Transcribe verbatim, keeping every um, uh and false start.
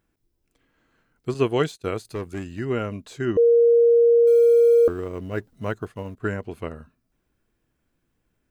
This is a voice test of the U M two uh, mic- microphone preamplifier.